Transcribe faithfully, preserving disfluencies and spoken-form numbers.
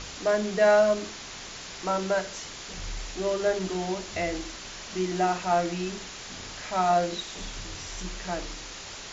Mardan Mamat, Roland Goh and Bilahari Kausikan.